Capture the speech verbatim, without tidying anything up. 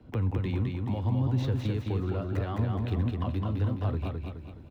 പെൺകുട്ടിയും മുഹമ്മദ് ഷഫിയെ പോലുള്ള ഗ്രാമമുഖ്യനും അഭിനന്ദനം അർഹി.